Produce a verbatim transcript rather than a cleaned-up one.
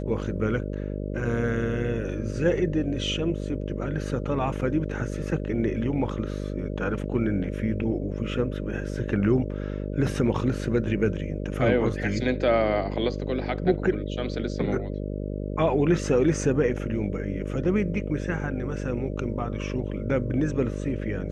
واخد بالك. آه زائد ان الشمس بتبقى لسه طالعه، فدي بتحسسك ان اليوم ما خلص. يعني تعرف كون ان في ضوء وفي شمس بيحسسك ان اليوم لسه ما خلصش بدري بدري. انت فاهم ايوه، قصدي تحس ان ايه؟ انت خلصت كل حاجتك ممكن. والشمس لسه موجودة. اه ولسه لسه باقي في اليوم بقيه، فده بيديك مساحه ان مثلا ممكن بعد الشغل ده بالنسبه للصيف يعني